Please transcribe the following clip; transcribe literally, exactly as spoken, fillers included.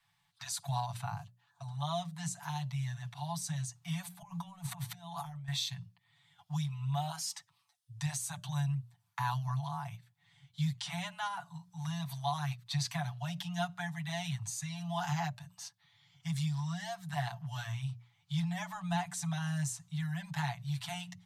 disqualified. I love this idea that Paul says, if we're going to fulfill our mission, we must discipline our life. You cannot live life just kind of waking up every day and seeing what happens. If you live that way, you never maximize your impact. You can't